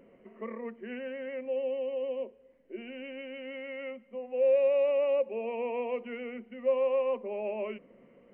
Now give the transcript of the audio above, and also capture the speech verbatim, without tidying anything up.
Крутину и свободе святой.